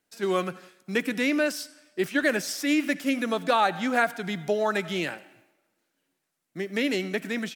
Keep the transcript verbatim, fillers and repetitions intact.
to him, Nicodemus, if you're going to see the kingdom of God, you have to be born again. Meaning, Nicodemus,